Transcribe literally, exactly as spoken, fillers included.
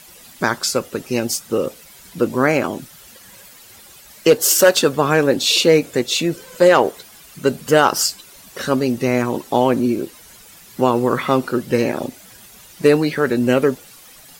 backs up against the, the ground. It's such a violent shake that you felt the dust coming down on you while we're hunkered down. Then we heard another